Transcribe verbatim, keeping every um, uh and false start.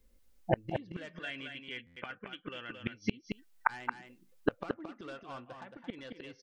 And this black line indicates the perpendicular on B C, and the perpendicular on the hypotenuse is